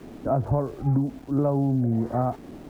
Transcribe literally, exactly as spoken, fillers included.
A hlorh duh lomi ah